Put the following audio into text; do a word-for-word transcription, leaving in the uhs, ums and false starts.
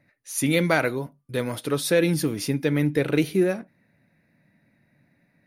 Sin embargo, demostró ser insuficientemente rígida